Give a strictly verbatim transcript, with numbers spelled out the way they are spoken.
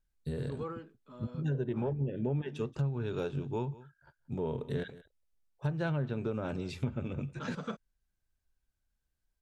예. 그거를 어, 환자들이 몸에 몸에 좋다고 해가지고 뭐 예, 환장할 정도는 아니지만은